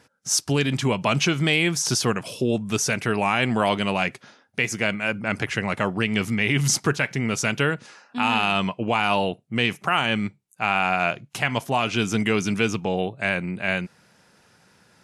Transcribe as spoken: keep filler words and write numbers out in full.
split into a bunch of Maeves to sort of hold the center line. We're all going to like, basically I'm, I'm picturing like a ring of Maeves protecting the center, mm-hmm. um, while Maeve Prime uh, camouflages and goes invisible and, and